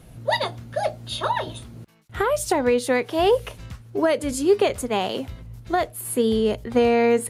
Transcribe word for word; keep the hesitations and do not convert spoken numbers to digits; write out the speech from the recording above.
What a good choice! Hi, Strawberry Shortcake. What did you get today? Let's see, there's